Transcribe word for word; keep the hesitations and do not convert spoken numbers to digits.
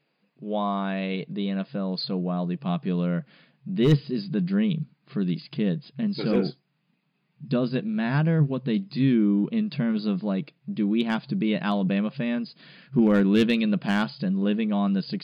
why the N F L is so wildly popular. This is the dream for these kids. And so is. Does it matter what they do in terms of, like, do we have to be Alabama fans who are living in the past and living on the